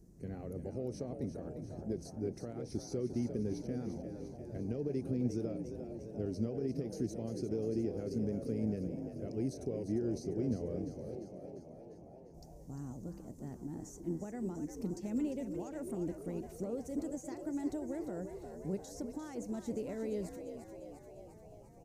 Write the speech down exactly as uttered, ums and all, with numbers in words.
out of a whole shopping cart. It's, the trash is so deep in this channel, and nobody cleans it up. There's nobody takes responsibility. It hasn't been cleaned in at least twelve years that we know of. Wow, look at that mess. In wetter months, contaminated water from the creek flows into the Sacramento River, which supplies much of the area's